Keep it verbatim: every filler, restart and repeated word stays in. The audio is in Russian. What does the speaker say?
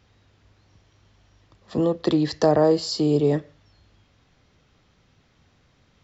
внутри вторая серия